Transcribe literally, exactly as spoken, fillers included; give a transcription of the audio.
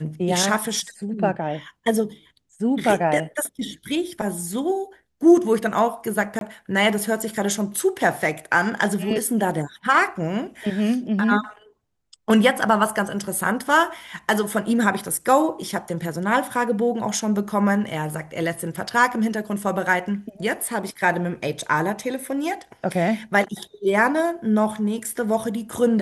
Ja, ich schaffe super Strecken. geil. Also Super re- geil. das Gespräch war so gut, wo ich dann auch gesagt habe, naja, das hört sich gerade schon zu perfekt an. Also wo Mhm, ist denn da der Haken? mhm, mhm. Und jetzt aber, was ganz interessant war, also von ihm habe ich das Go, ich habe den Personalfragebogen auch schon bekommen. Er sagt, er lässt den Vertrag im Hintergrund vorbereiten. Jetzt habe ich gerade mit dem HRler telefoniert, Okay. weil ich lerne noch nächste Woche die Gründer